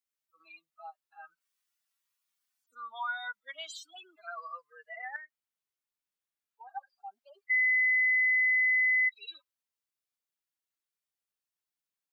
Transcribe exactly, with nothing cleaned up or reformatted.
me, but um, some more British lingo over there. Well, that was something. Cute.